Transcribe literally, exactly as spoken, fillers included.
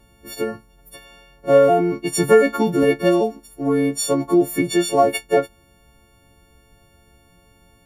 Okay. Um, it's a very cool delay pedal with some cool features like that